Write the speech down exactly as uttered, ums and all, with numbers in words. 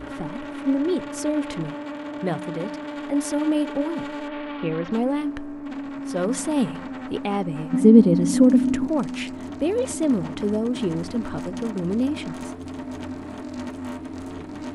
fat from the meat served to me, melted it, and so made oil. Here is my lamp." So saying, the abbé exhibited a sort of torch very similar to those used in public illuminations.